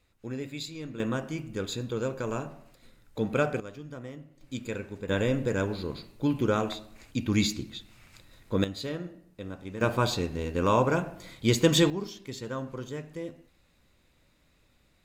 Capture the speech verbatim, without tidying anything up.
Un edifici emblemàtic del centre d'Alcalá, comprat per l'Ajuntament i que recuperarem per a usos culturals i turístics. Comencem en la primera fase de, de l'obra i estem segurs que serà un projecte